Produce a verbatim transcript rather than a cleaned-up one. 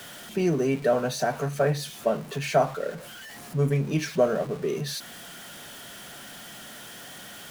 He laid down a sacrifice bunt to Shocker, moving each runner up a base.